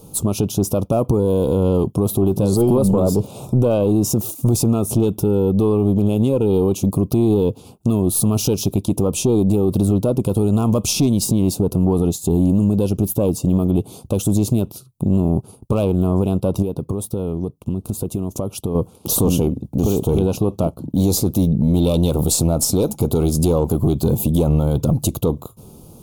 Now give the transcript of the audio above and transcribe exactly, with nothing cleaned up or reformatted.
сумасшедшие стартапы э, просто улетают Заебали. в космос. Да, и в восемнадцать лет долларовые миллионеры, очень крутые, ну, сумасшедшие какие-то вообще делают результаты, которые нам вообще не снились в этом возрасте. И ну, мы даже представить себе не могли. Так что здесь нет ну, правильного варианта ответа. Просто вот мы констатируем факт, что, Слушай, про- что произошло так. Если ты миллионер в восемнадцать лет, который сделал какую-то офигенную там TikTok